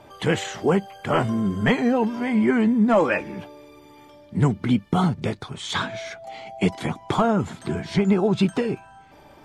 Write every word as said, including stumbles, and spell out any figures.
te souhaite un merveilleux Noël. N'oublie pas d'être sage et de faire preuve de générosité.